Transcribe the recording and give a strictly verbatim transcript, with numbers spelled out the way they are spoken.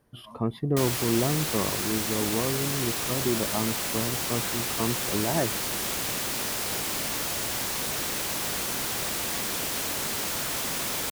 Considerably longer, with the volume recorded on Friend Person Comes Alive!